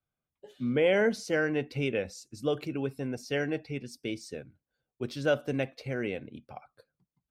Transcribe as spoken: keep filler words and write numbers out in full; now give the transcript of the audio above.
Mare Serenitatis is located within the Serenitatis Basin, which is of the Nectarian epoch.